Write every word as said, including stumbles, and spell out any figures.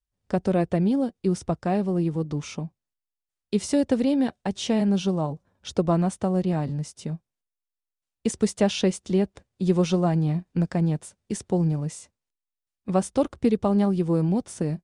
которая томила и успокаивала его душу. И все это время отчаянно желал, чтобы она стала реальностью. И спустя шесть лет его желание, наконец, исполнилось. Восторг переполнял его эмоции,